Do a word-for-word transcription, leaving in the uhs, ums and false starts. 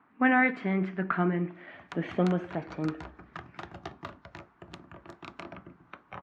When I returned to the common, the sun was setting.